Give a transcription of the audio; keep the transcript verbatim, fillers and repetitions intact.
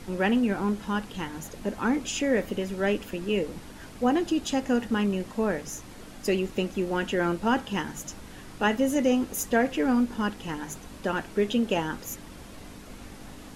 running your own podcast but aren't sure if it is right for you, why don't you check out my new course, So You Think You Want Your Own Podcast, by visiting start your own podcast dot bridging gaps